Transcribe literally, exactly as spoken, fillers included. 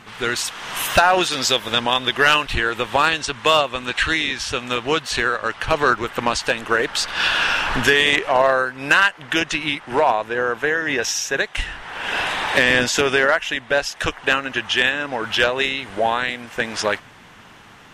There's thousands of them on the ground here. The vines above and the trees and the woods here are covered with the Mustang grapes. They are not good to eat raw. They are very acidic, and so they're actually best cooked down into jam or jelly, wine, things like that.